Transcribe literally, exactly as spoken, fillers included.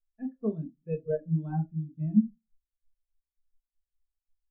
"Excellent," said Breton, laughing again.